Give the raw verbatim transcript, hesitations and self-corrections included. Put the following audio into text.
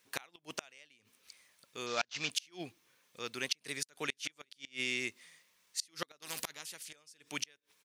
Carlo Butarelli uh, admitiu uh, durante a entrevista coletiva que se o jogador não pagasse a fiança, ele podia